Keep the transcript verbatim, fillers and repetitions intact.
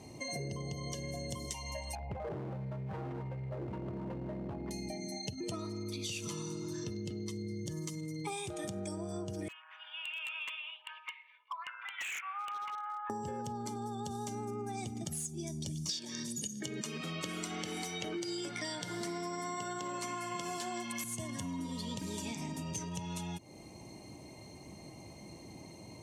Он пришел, этот добрый день. Он пришел, этот светлый час. Никого в целом мире нет.